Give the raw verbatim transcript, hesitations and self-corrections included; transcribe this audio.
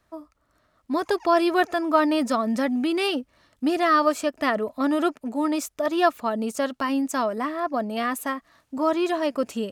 म त परिवर्तन गर्ने झन्झटबिनै मेरा आवश्यकताहरू अनुरूप गुणस्तरीय फर्निचर पाइन्छ होला भन्ने आशा गरिरहेको थिएँ।